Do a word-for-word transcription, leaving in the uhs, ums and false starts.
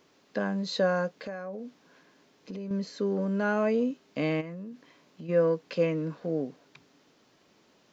Tan Siak Kew Lim Soo Ngee and Loy Keng Foo